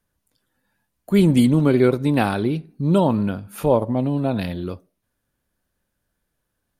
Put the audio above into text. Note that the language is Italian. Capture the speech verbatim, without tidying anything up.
Quindi i numeri ordinali non formano un anello.